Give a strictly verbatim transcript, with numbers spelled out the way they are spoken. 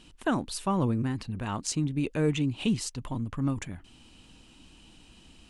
Phelps, following Manton about, seemed to be urging haste upon the promoter.